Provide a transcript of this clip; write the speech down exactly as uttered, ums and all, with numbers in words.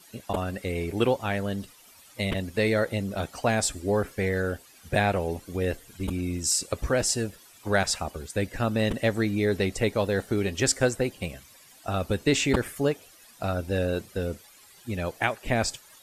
on a little island, and they are in a class warfare battle with these oppressive grasshoppers. They come in every year, they take all their food, and just because they can. Uh, but this year, Flick, uh, the the you know outcast